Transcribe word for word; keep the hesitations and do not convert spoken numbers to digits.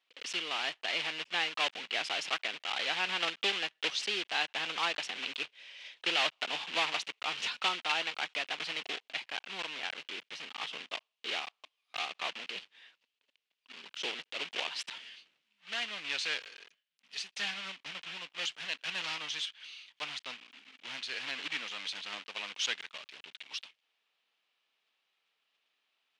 sillä, että eihän nyt näin kaupunkia saisi rakentaa. Ja hänhän on tunnettu siitä, että hän on aikaisemminkin kyllä ottanut vahvasti kantaa ennen kaikkea tämmöisen niin kuin ehkä Nurmijärvi-tyyppisen asunto- ja ää, kaupunkisuunnittelun puolesta. Näin on, ja se... Ja sitten hän on, hän on puhunut myös, hänen, hänellähän on siis vanhastaan, hän, se, hänen ydinosaamisensa on tavallaan niin kuin segregaatiotutkimusta.